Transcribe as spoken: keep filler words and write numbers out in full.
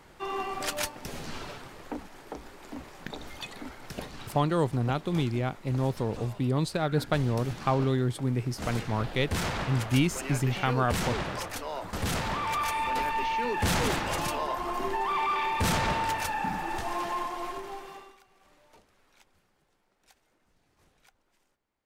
Founder of Nanato Media and author of Beyoncé Habla Español, How Lawyers Win the Hispanic Market, and this is In Camera Podcast.